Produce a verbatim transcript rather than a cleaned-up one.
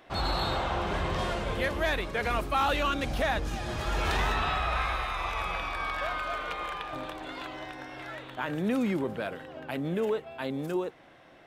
Get ready. They're gonna foul you on the catch. I knew you were better. I knew it. I knew it.